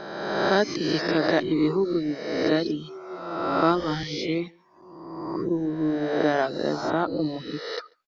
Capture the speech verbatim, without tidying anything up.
hategekaga ibihugu bigari babanje kugaragaza umuheto